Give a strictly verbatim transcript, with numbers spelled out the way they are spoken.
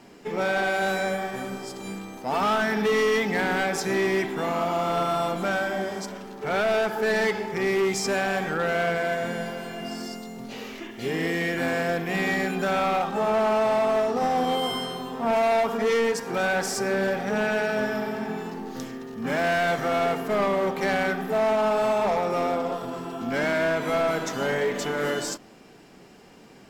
Blessed, finding as he promised, perfect peace and rest, hidden in the hollow of his blessed hand. Never foe can follow, never traitor